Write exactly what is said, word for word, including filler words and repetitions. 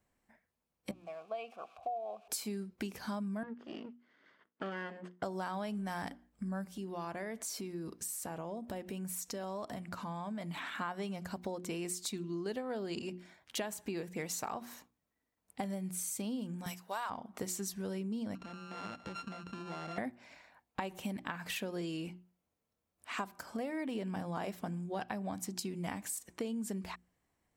in their lake or pool to become murky, and allowing that murky water to settle by being still and calm and having a couple of days to literally just be with yourself, and then seeing like, wow, this is really me. Like, I'm not this murky water. I can actually have clarity in my life on what I want to do next, things and